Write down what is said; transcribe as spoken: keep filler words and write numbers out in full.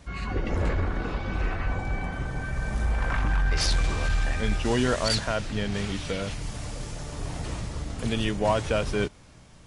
Enjoy your unhappy ending, he said. And then you watch as it